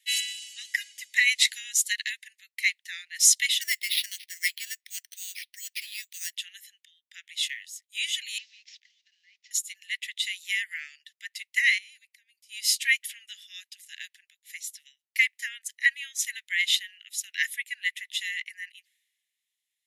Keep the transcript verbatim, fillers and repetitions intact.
Welcome to Pagecast at Open Book Cape Town, a special edition of the regular podcast brought to you by Jonathan Ball Publishers. Usually we explore the latest in literature year-round, but today we're coming to you straight from the heart of the Open Book Festival, Cape Town's annual celebration of South African literature in an